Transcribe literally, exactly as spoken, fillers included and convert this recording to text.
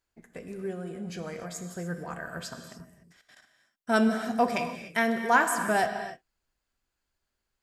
that you really enjoy, or some flavored water or something. Um, okay, and last but